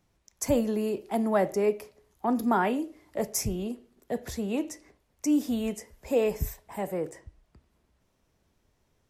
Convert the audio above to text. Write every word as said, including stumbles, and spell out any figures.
teulu enwedig, ond mai, y tŷ, y pryd, dihyd, peth hefyd.